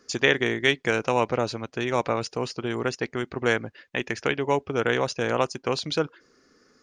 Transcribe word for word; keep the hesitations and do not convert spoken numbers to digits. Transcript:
Seda eelkõige kõike tavapärasemate igapäevaste ostude juures tekkivaid probleeme, näiteks toidukaupade, rõivaste ja jalatsite ostmisel,